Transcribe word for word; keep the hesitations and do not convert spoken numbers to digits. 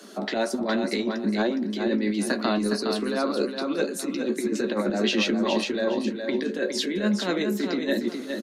class one eight nine කියලා මේ visa කාණ්ඩ ඔස්ට්‍රේලියාව තුළ සිටින පිරිසට වඩා විශේෂයෙන්ම ඔස්ට්‍රේලියාවේ පිටත ශ්‍රී ලංකාවේ සිටින